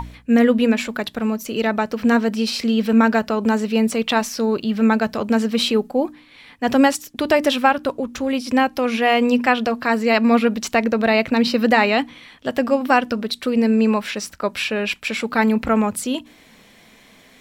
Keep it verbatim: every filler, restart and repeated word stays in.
My lubimy szukać promocji i rabatów, nawet jeśli wymaga to od nas więcej czasu i wymaga to od nas wysiłku. Natomiast tutaj też warto uczulić na to, że nie każda okazja może być tak dobra, jak nam się wydaje. Dlatego warto być czujnym mimo wszystko przy, przy szukaniu promocji.